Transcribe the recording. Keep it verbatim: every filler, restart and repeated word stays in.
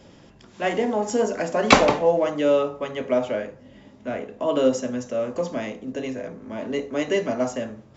like damn nonsense I study for whole one year one year plus right like all the semester cause my intern is at my my intern is my last sem